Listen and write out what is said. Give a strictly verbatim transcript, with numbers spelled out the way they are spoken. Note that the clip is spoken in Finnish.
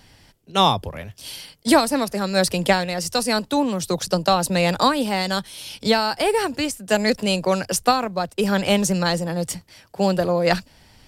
naapurin. Joo, semmoistahan myöskin käynyt. Ja siis tosiaan tunnustukset on taas meidän aiheena. Ja eiköhän pistetä nyt niin kuin Starbat ihan ensimmäisenä nyt kuunteluun ja